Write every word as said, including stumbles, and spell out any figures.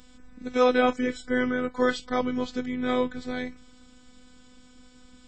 The Philadelphia Experiment, of course, probably most of you know, because I